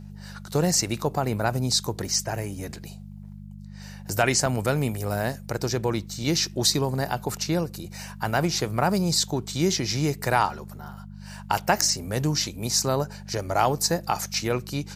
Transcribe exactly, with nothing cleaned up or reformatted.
ktoré si vykopali mravenisko pri Starej Jedli. Zdali sa mu veľmi milé, pretože boli tiež usilovné ako včielky a navyše v mravenisku tiež žije kráľovná. A tak si Medúšik myslel, že mravce a včielky